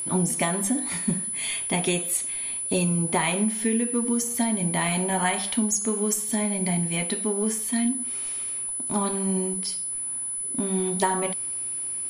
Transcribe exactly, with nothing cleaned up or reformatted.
ums Ganze. Da geht es in dein Füllebewusstsein, in dein Reichtumsbewusstsein, in dein Wertebewusstsein. Und mh, damit